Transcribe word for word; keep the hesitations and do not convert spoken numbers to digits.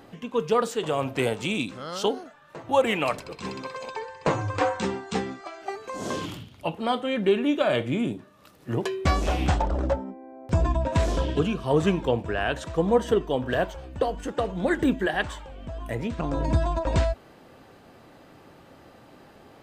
Society को जड़ से जानते हैं जी, सो वरी नॉट। अपना तो ये डेली का है जी। लो वो जी, housing complex, commercial complex, top से टॉप मल्टीप्लेक्स है जी।